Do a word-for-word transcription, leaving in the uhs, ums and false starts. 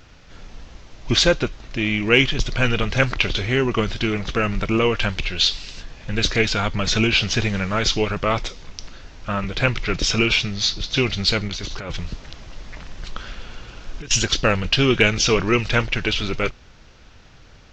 We've said that the rate is dependent on temperature, so here we're going to do an experiment at lower temperatures. In this case I have my solution sitting in an ice water bath, and the temperature of the solution is two hundred seventy-six Kelvin. This is experiment two again, so at room temperature this was about